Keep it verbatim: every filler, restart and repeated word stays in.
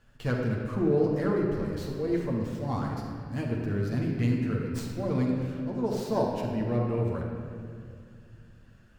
kept in a cool, airy place away from the flies, and if there is any danger of it spoiling, a little salt should be rubbed over it.